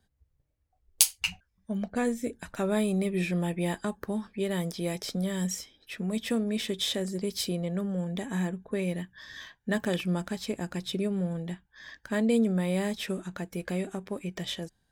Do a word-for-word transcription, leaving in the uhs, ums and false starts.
Omukazi akaba aine ebijuma bya apo by'erangi ya kinyaatsi. Kimwe ky'omu maisho kishazire kiine n'omunda aharikwera n'akajuma kakye akakiri omunda kandi enyuma yaakyo akateekayo apo etashazire.